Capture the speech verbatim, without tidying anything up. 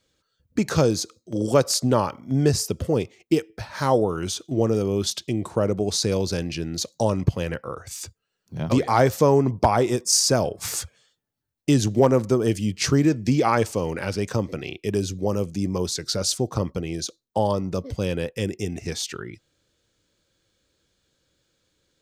Because let's not miss the point. It powers one of the most incredible sales engines on planet Earth. Yeah. The oh, yeah. iPhone by itself is one of the, if you treated the iPhone as a company, it is one of the most successful companies on the planet and in history.